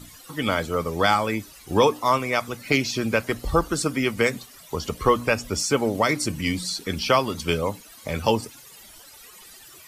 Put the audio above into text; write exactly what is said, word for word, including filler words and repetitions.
organizer of the rally wrote on the application that the purpose of the event was to protest the civil rights abuse in Charlottesville and host